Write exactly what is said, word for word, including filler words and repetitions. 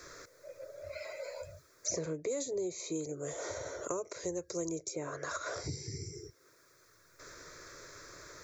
Зарубежные фильмы об инопланетянах.